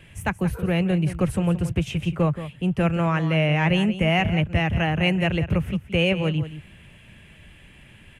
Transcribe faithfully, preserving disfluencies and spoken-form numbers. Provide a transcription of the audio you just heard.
sta costruendo un discorso molto specifico intorno alle aree interne per renderle profittevoli.